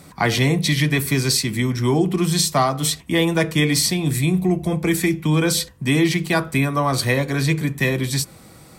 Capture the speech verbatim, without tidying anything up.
agentes de defesa civil de outros estados e ainda aqueles sem vínculo com prefeituras, desde que atendam às regras e critérios de